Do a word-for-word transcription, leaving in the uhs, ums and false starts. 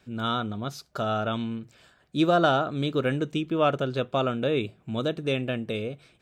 నా నమస్కారం. ఇవాళ మీకు రెండు తీపి వార్తలు చెప్పాలండోయ్. మొదటిది ఏంటంటే